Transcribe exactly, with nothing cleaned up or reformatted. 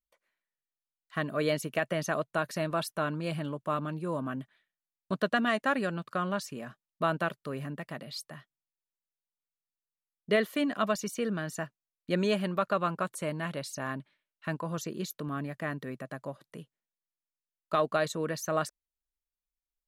Hän ojensi kätensä ottaakseen vastaan miehen lupaaman juoman, mutta tämä ei tarjonnutkaan lasia, vaan tarttui häntä kädestä. Delphine avasi silmänsä, ja miehen vakavan katseen nähdessään hän kohosi istumaan ja kääntyi tätä kohti. Kaukaisuudessa laski